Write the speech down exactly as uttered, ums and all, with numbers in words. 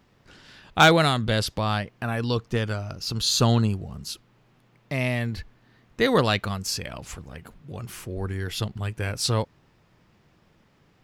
I went on Best Buy and I looked at uh, some Sony ones, and they were like on sale for like one forty or something like that. So